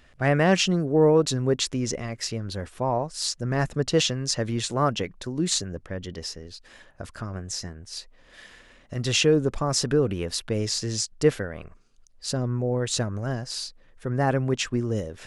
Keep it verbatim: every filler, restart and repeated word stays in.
By imagining worlds in which these axioms are false, the mathematicians have used logic to loosen the prejudices of common sense, and to show the possibility of spaces differing, some more, some less, from that in which we live.